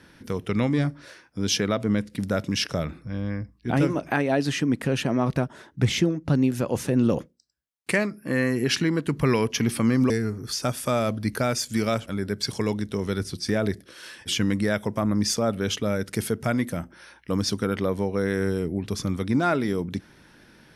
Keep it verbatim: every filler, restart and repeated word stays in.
את האוטונומיה, זו שאלה באמת כבדת משקל. האם היה איזשהו מקרה שאמרת, בשום פנים ואופן לא? כן, יש לי מטופלות שלפעמים לא סף הבדיקה הסבירה על ידי פסיכולוגית או עובדת סוציאלית, שמגיעה כל פעם למשרד ויש לה התקפי פאניקה, לא מסוגלת לעבור אולטרסאונד וגינלי או בדיקה.